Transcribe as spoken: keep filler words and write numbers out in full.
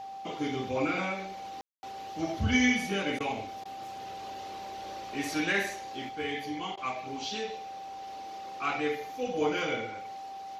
que de bonheur pour plusieurs raisons et se laisse effectivement approcher à des faux bonheurs